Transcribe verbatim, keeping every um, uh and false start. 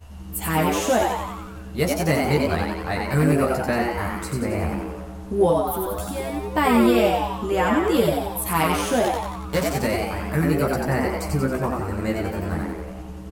才睡。 Yesterday at midnight, I only got to bed at two a m 我昨天半夜两点才睡。Yesterday, I only got to bed at two o'clock in the middle of the night.